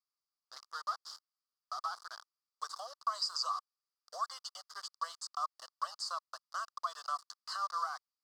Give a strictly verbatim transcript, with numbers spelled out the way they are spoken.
Thank you very much. Bye-bye for now. With home prices up, mortgage interest rates up, and rents up, but not quite enough to counteract